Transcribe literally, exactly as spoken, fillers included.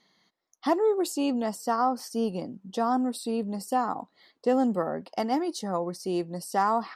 Henry received Nassau-Siegen, John received Nassau-Dillenburg, and Emicho received Nassau-Havelland.